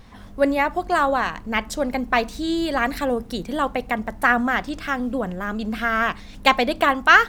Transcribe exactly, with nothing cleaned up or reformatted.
วันนี้พวกเราอ่ะนัดชวนกันไปที่ร้านคาราโอเกะที่เราไปกันประจำอ่ะที่ทางด่วนรามอินทราแกไปด้วยกันปะ